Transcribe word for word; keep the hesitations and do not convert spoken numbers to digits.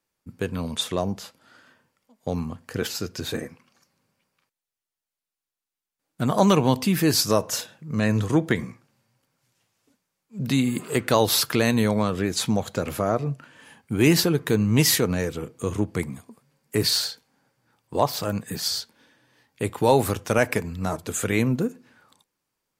binnen ons land om christen te zijn. Een ander motief is dat mijn roeping, die ik als kleine jongen reeds mocht ervaren, wezenlijk een missionaire roeping is, was en is. Ik wou vertrekken naar de vreemde